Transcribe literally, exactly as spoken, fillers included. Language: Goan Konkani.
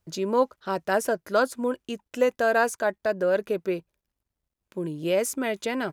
जिमोक हातासतलोंच म्हूण इतले तरास काडटां दर खेपे, पूण येस मेळचें ना.